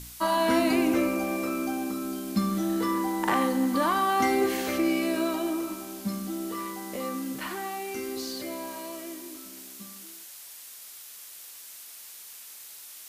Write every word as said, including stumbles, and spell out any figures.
And I feel impatient.